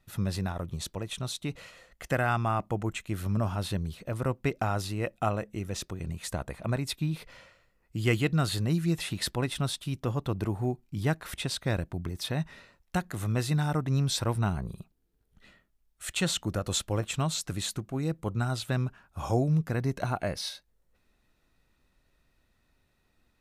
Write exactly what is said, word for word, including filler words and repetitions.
v mezinárodní společnosti, která má pobočky v mnoha zemích Evropy, Asie, ale i ve Spojených státech amerických, je jedna z největších společností tohoto druhu jak v České republice, tak v mezinárodním srovnání. V Česku tato společnost vystupuje pod názvem Home Credit A S.